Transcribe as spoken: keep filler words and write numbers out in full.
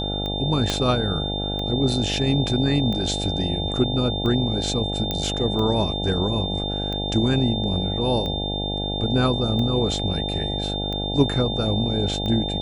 O my sire, I was ashamed to name this to thee, and could not bring myself to discover aught thereof to any one at all. But now thou knowest my case. Look how thou mayest do to